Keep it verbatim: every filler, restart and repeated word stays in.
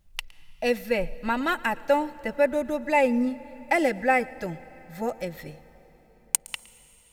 Eve, mama atɔ̃, teƒe ɖoɖo blaenyi, ele blaetɔ̃ vɔ eve.